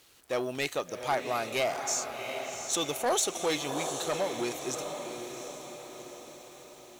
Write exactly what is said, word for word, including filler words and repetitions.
that will make up the pipeline gas. So the first equation we can come up with is the